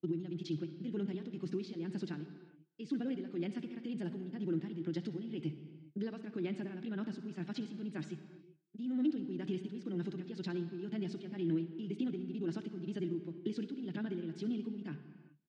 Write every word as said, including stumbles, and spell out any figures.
duemilaventicinque del volontariato che costruisce alleanza sociale e sul valore dell'accoglienza che caratterizza la comunità di volontari del progetto Vola in Rete. La vostra accoglienza darà la prima nota su cui sarà facile sintonizzarsi. In un momento in cui i dati restituiscono una fotografia sociale in cui Io tende a soppiantare il noi, il destino dell'individuo, la sorte condivisa del gruppo, le solitudini, la trama delle relazioni e le comunità.